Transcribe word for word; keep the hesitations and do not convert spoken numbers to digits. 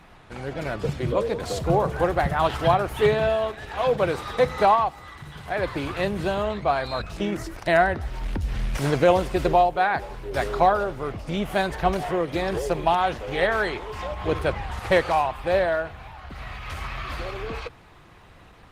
And they're going to have to be looking to score. Quarterback Alex Waterfield. Oh, but it's picked off right at the end zone by Marquise Parent. And the Villains get the ball back. That Carver defense coming through again. Samaj Gary with the pick off there.